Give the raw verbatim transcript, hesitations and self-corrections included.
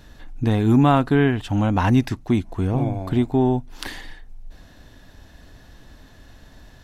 네, 음악을 정말 많이 듣고 있고요. 어. 그리고